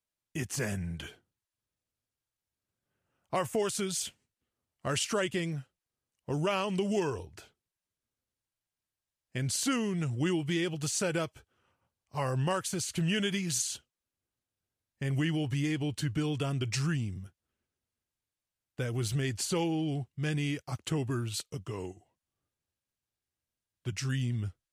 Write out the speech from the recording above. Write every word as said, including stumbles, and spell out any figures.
its end. Our forces are striking around the world, and soon we will be able to set up our Marxist communities, and we will be able to build on the dream that was made so many Octobers ago. The dream